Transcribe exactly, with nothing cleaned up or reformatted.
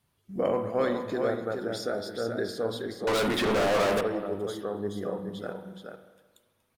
و آنهایی که در مدرسه هستند احساس می‌کنند که مهارت‌های درست را نمی‌آموزند.